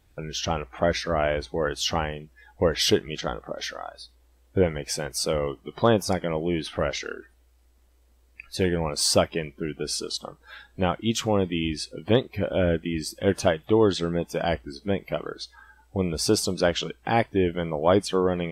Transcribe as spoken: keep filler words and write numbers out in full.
and it's trying to pressurize where it's trying, where it shouldn't be trying to pressurize. If that makes sense. So the plant's not going to lose pressure. So you're going to want to suck in through this system. Now each one of these vent, uh, these airtight doors are meant to act as vent covers. When the system's actually active and the lights are running